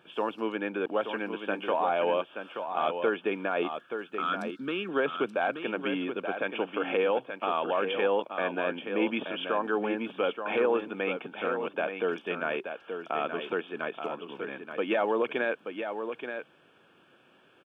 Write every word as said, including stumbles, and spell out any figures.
Storms moving into the western into central Iowa, central Iowa uh, Thursday night. Uh, Thursday night. Uh, main risk with that's going to be the potential for hail, uh, large hail, uh, and then hail, maybe some stronger winds. But hail is the main concern with that Thursday night. That Thursday uh, those Thursday night storms moving in. But yeah, we're looking at. But yeah, we're looking at.